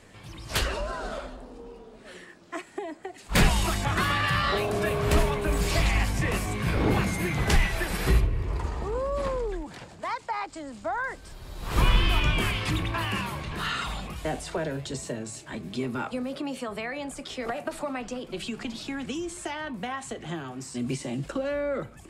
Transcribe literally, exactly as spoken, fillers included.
Ooh, that batch is burnt. Wow, that sweater just says, I give up. You're making me feel very insecure right before my date. If you could hear these sad basset hounds, they'd be saying, Claire,